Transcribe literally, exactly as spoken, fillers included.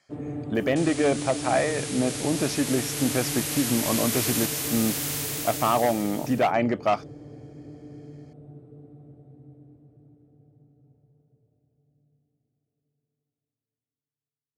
Lebendige Partei mit unterschiedlichsten Perspektiven und unterschiedlichsten Erfahrungen, die da eingebracht werden.